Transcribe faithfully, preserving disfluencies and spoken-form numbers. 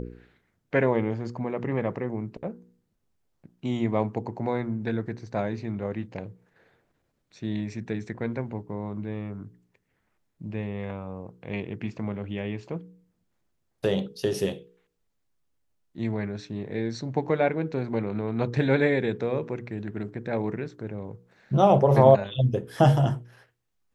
Pero bueno, esa es como la primera pregunta y va un poco como en- de lo que te estaba diciendo ahorita. Si, si te diste cuenta un poco de, de ah, eh, epistemología y esto. Sí, sí, sí. Y bueno, sí, es un poco largo, entonces bueno, no, no te lo leeré todo porque yo creo que te aburres, pero No, por pues favor, nada. gente.